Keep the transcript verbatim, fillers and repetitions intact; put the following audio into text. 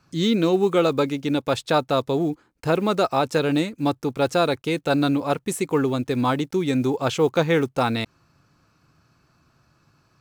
ಈ ನೋವುಗಳ ಬಗೆಗಿನ ಪಶ್ಚಾತ್ತಾಪವು ಧರ್ಮದ ಆಚರಣೆ ಮತ್ತು ಪ್ರಚಾರಕ್ಕೆ ತನ್ನನ್ನು ಅರ್ಪಿಸಿಕೊಳ್ಳುವಂತೆ ಮಾಡಿತು ಎಂದು ಅಶೋಕ ಹೇಳುತ್ತಾನೆ.